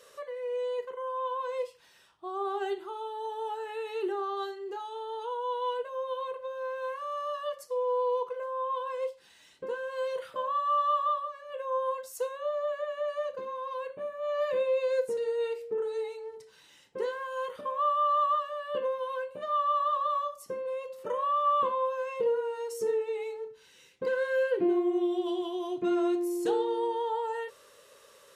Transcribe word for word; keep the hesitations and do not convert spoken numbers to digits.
Königreich, ein Heiland aller Welt zugleich, der Heil und Segen mit sich bringt, der Heiland jauchzt mit Freude singt, gelobet sei